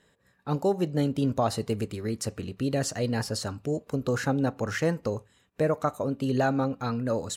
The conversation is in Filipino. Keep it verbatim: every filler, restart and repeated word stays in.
Ang COVID nineteen positivity rate sa Pilipinas ay nasa ten point siyam na porsyento pero kakaunti lamang ang nauospital